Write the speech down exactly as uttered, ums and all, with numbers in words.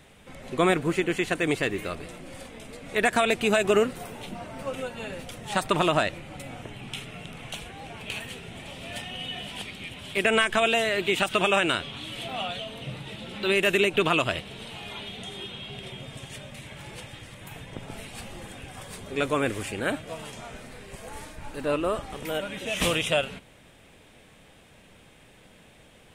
গমের ভুসি টুসির সাথে মিশাই দিতে হবে। এটা খাওয়ালে কি হয় গরুর? স্বাস্থ্য ভালো হয়। এটা না খাওয়ালে কি স্বাস্থ্য ভালো হয় না? তবে এটা দিলে একটু ভালো হয়। এগুলো গমের ভুসি না? এটা হলো আপনার সরিষার